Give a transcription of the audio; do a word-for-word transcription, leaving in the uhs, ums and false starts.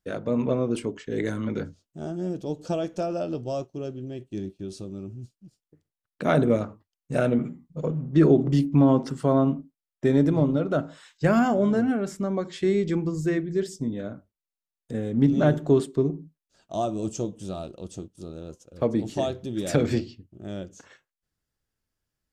Ya bana, bana da çok şey gelmedi. Yani evet, o karakterlerle bağ kurabilmek gerekiyor sanırım. Galiba. Yani o- bir o Big Mouth'u falan denedim onları da. Ya onların Evet. arasından bak şeyi cımbızlayabilirsin ya. Ee, Neyi? Midnight Gospel. Abi o çok güzel. O çok güzel. Evet, evet. O Tabii ki. farklı bir yerde. Tabii ki. Evet.